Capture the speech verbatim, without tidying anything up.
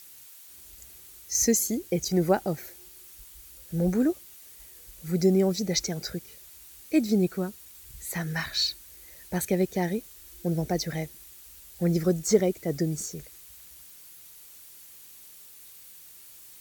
Ceci est une voix off. Mon boulot ? Vous donner envie d'acheter un truc. Et devinez quoi ? Ça marche. Parce qu'avec Carré, on ne vend pas du rêve. On livre direct à domicile.